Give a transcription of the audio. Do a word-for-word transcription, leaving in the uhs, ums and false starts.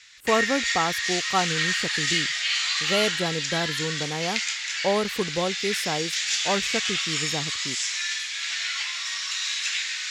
Forward پاس کو قانونی شکل دی، غیر جانبدار زون بنایا اور فٹ بال کے سائز اور شکل کی وضاحت کی۔